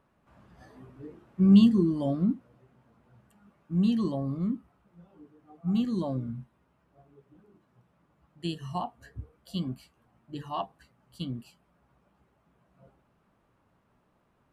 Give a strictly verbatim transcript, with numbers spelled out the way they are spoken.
Milon, Milon, Milon. The Hop King, The Hop King.